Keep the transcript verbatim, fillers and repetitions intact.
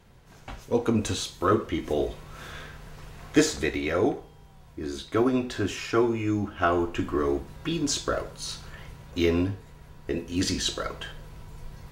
Welcome to Sprout People. This video is going to show you how to grow bean sprouts in an Easy Sprout.